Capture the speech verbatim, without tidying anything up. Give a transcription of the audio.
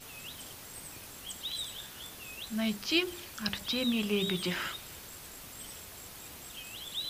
найти артемий лебедев.